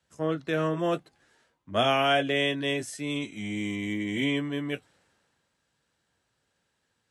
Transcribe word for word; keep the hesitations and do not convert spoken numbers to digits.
בכל תהומות מעלה נשיאים